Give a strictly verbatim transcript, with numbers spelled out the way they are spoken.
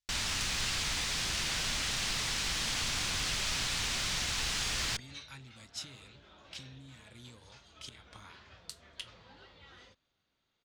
Bino alip acel ki mia aryo ki apar.